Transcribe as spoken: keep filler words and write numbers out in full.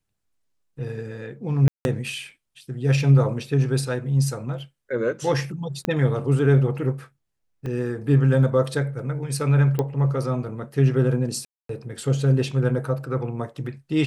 Ee, onu ne demiş? İşte bir yaşını da almış, tecrübe sahibi insanlar Evet. boş durmak istemiyorlar. Huzurevde oturup e, birbirlerine bakacaklarına bu insanları hem topluma kazandırmak, tecrübelerinden istifade etmek, sosyalleşmelerine katkıda bulunmak gibi değişik